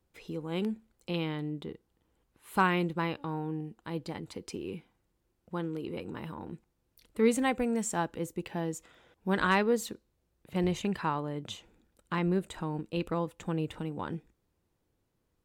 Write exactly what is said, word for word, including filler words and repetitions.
healing and find my own identity when leaving my home. The reason I bring this up is because when I was finishing college, I moved home April of twenty twenty-one.